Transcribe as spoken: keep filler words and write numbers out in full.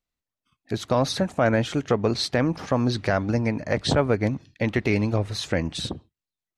His constant financial trouble stemmed from his gambling and extravagant entertaining of his friends.